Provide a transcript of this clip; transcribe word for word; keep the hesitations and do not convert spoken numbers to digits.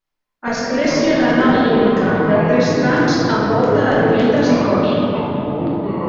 Església de nau única, de tres trams amb volta de llunetes i cos.